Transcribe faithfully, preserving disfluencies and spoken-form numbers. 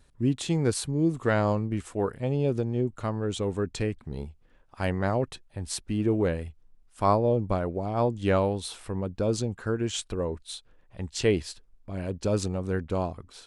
Reaching the smooth ground before any of the newcomers overtake me, I mount and speed away, followed by wild yells from a dozen Kurdish throats and chased by a dozen of their dogs.